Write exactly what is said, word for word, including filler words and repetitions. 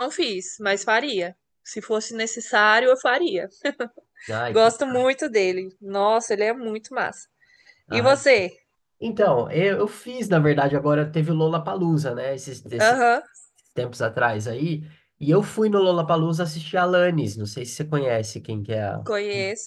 não fiz, mas faria. Se fosse necessário, eu faria. Ai, que Gosto massa. muito dele. Nossa, ele é muito massa. E Ai. você? Então, eu, eu fiz, na verdade, agora teve o Lollapalooza, né? Esses, esses Aham. tempos atrás aí. E eu fui no Lollapalooza assistir a Alanis. Não sei se você conhece quem que é a. Conheço.